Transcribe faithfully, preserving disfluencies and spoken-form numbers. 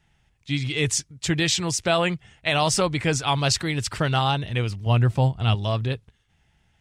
It's traditional spelling, and also because on my screen it's Cronon, and it was wonderful, and I loved it.